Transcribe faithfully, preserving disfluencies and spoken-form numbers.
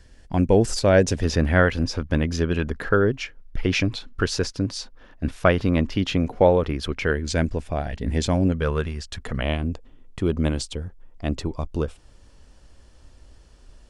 On both sides of his inheritance have been exhibited the courage, patience, persistence, and fighting and teaching qualities which are exemplified in his own abilities to command, to administer, and to uplift.